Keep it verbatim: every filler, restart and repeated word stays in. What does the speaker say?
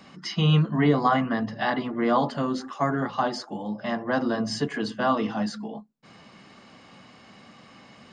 Team realignment adding Rialto's Carter High School and Redlands Citrus Valley High School.